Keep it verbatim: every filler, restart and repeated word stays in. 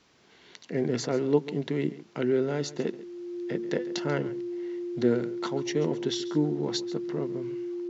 And as I look into it, I realized that at that time, the culture of the school was the problem.